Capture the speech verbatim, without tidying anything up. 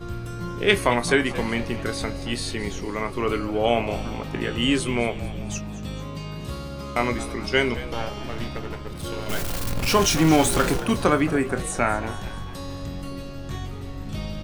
e fa una serie di commenti interessantissimi sulla natura dell'uomo, il materialismo, stanno distruggendo un po' la vita delle persone. Ciò ci dimostra che tutta la vita di Terzani